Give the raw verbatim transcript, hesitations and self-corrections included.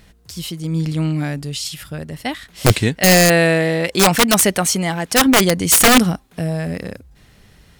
qui fait des millions de chiffres d'affaires. Okay. Euh, et en fait, dans cet incinérateur, bah, y a des cendres euh,